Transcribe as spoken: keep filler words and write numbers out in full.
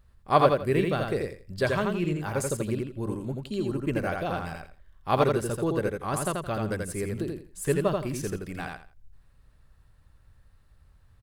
அவர் விரைவாக ஜஹாங்கீரின் அரசவையில் ஒரு முக்கிய உறுப்பினராக ஆனார், அவரது சகோதரர் ஆசாப் கானுடன் சேர்ந்து செல்வாக்கை செலுத்தினார்.